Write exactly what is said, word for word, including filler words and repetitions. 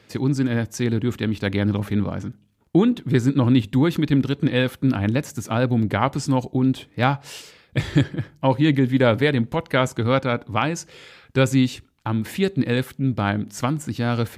Wenn ich Unsinn erzähle, dürft ihr mich da gerne darauf hinweisen. Und wir sind noch nicht durch mit dem dritten elften Ein letztes Album gab es noch und ja, auch hier gilt wieder, wer den Podcast gehört hat, weiß, dass ich am vierten elften beim zwanzig Jahre